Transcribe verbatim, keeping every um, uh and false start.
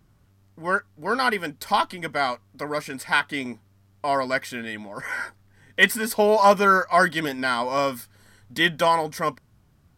we're we're not even talking about the Russians hacking our election anymore. It's this whole other argument now of, did Donald Trump